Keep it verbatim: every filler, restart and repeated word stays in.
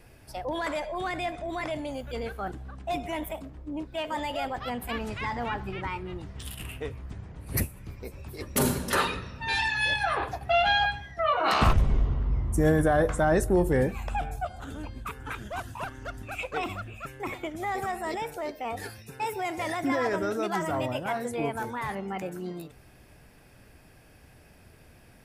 Uma de, uma de, uma de mini téléphone. Et grand se, ni téléphone lagi buat grand se minute lah, doang jadi bayar minute. Saya saya saya spoof eh. No, no, no, no es buen pez. Es buen pez, no te va a contar. Ni para que te cantes de mamá, de madre mini.